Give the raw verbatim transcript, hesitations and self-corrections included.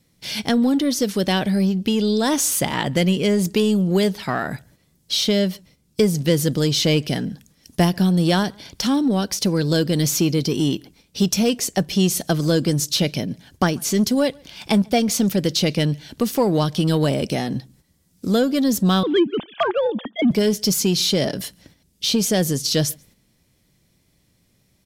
and wonders if without her he'd be less sad than he is being with her. Shiv is visibly shaken. Back on the yacht, Tom walks to where Logan is seated to eat. He takes a piece of Logan's chicken, bites into it, and thanks him for the chicken before walking away again. Logan is mildly and goes to see Shiv. She says it's just